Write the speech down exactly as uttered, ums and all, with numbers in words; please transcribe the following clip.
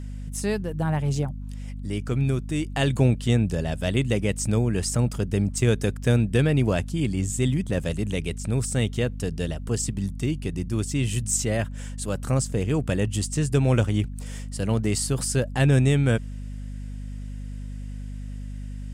dans la région. Les communautés algonquines de la vallée de la Gatineau, le Centre d'amitié autochtone de Maniwaki et les élus de la vallée de la Gatineau s'inquiètent de la possibilité que des dossiers judiciaires soient transférés au palais de justice de Mont-Laurier. Selon des sources anonymes,